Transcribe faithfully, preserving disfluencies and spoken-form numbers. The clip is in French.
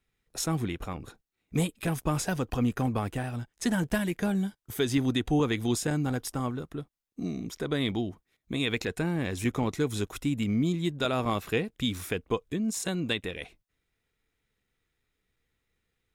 sans vous les prendre. Mais quand vous pensez à votre premier compte bancaire, tu sais, dans le temps à l'école, là, vous faisiez vos dépôts avec vos scènes dans la petite enveloppe. Là. Hum, c'était bien beau. Mais avec le temps, ce vieux compte-là vous a coûté des milliers de dollars en frais, puis vous ne faites pas une scène d'intérêt.